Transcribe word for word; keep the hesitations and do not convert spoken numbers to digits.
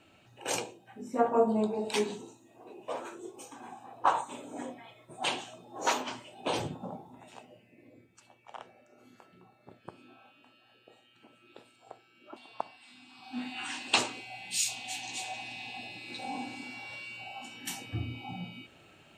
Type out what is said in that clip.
Isa pag negative.